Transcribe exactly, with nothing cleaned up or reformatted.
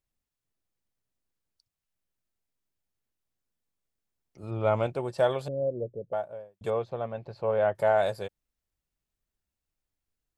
Lamento escucharlo, señor. Lo que pa- eh, yo solamente soy acá ese